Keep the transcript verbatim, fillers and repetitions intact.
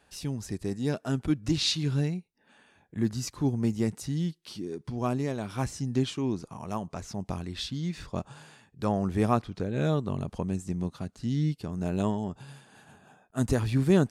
c'est-à-dire un peu déchirer le discours médiatique pour aller à la racine des choses. Alors là, en passant par les chiffres, dans, on le verra tout à l'heure, dans la promesse démocratique, en allant interviewer,